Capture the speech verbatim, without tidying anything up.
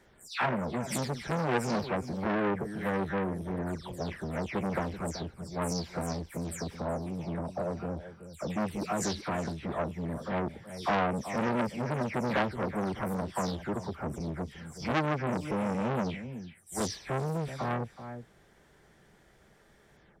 I don't know, it was a journalism was like weird, very, very weird culture. Like getting guys like this one side things for solving, you know, all the, uh, the other side of the argument, right? Um, and then like even like getting guys like when we're talking about pharmaceutical companies, like we live in a day and age where seventy-five